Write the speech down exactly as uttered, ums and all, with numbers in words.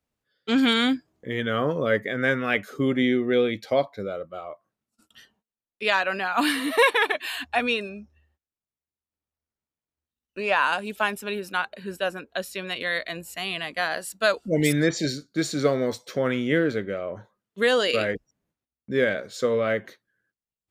Mm-hmm. You know, like, and then like, who do you really talk to that about? Yeah, I don't know. I mean, yeah, you find somebody who's not, who doesn't assume that you're insane, I guess. But I mean, this is, this is almost twenty years ago. Really? Like, yeah. So like,